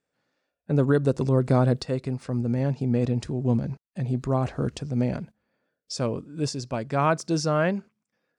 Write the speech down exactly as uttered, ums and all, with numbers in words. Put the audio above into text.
And the rib that the Lord God had taken from the man, he made into a woman, and he brought her to the man. So this is by God's design.